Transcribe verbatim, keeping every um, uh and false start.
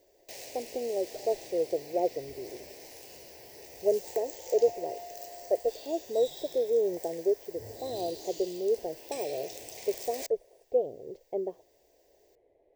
something like clusters of resin beads. When fresh, it is white, but because most of the wounds on which it is found have been made by fire, the sap is stained and the